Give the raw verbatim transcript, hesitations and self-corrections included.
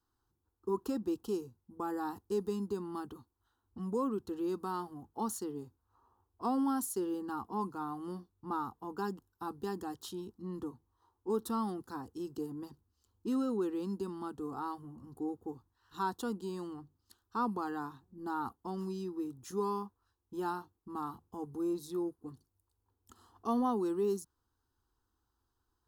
Oke bekee gbara ebe ndị mmadụ. Mgbe o rutere ebe ahụ, ọ sịrị, ọnwa sịrị na ọ ga-anwụ ma ọ ga-abịaghachi ndụ. Otu ahụ ka ị ga-eme. Iwe were ndị mmadụ ahụ nke ukwuu. Ha achọghị ịnwụ. Ha gbara na ọnwa iwe jụọ ya ma ọ bụ eziokwu. Ọnwa were